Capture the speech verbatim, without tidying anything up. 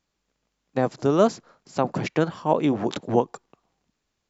nevertheless some questioned how it would work